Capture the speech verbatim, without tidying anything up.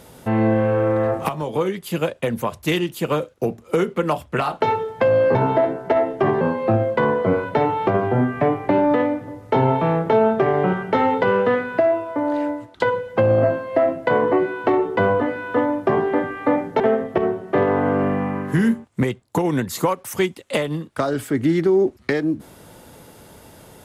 Am Röllkere en vertelkere op opener blad. Hu met konens Gottfried en Kalfe Guido en